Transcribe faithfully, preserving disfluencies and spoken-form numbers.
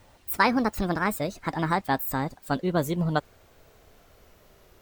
zweihundertfünfunddreißig hat eine Halbwertszeit von über siebenhundert